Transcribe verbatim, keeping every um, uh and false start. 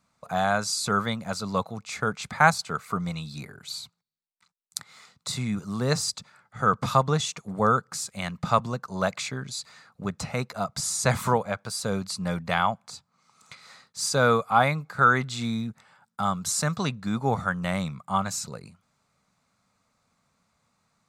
as serving as a local church pastor for many years. To list her published works and public lectures would take up several episodes, no doubt. So I encourage you, um, simply Google her name, honestly.